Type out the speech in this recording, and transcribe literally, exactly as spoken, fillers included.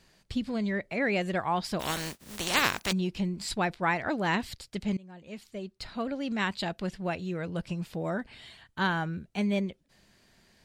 people in your area that are also on the app, and you can swipe right or left depending on if they totally match up with what you are looking for. Um, and then